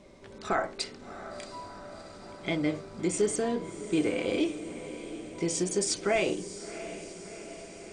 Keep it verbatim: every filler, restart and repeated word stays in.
part. And then this is a bidet, this is a spray.